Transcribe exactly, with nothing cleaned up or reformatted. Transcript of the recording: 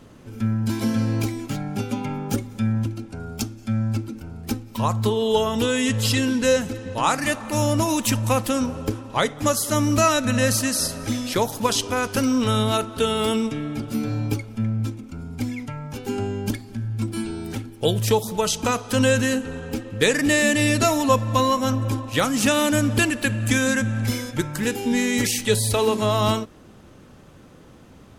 Katıllanı içinde var et onu çıkatın, aytmazsam da bilesiz çok başka tını attın. Ol çok başka tın edi, berneni davulap algan, jan janın tinitip görüp büklüp müyüşke salgan.